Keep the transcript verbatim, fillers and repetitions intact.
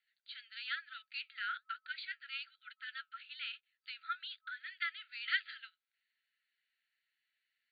चंद्रयान रॉकेटला आकाशात रेघ ओढताना पाहिले तेव्हा मी आनंदाने वेडा झालो.